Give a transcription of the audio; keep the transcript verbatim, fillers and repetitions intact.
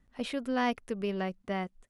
I should like to be like that.